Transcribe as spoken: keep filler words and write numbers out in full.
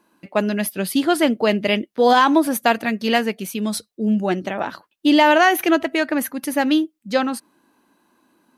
cuando nuestros hijos se encuentren, podamos estar tranquilas de que hicimos un buen trabajo. Y la verdad es que no te pido que me escuches a mí, yo no